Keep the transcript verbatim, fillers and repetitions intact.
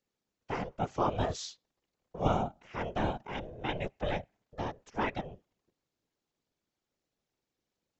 and performers will handle and manipulate the dragon.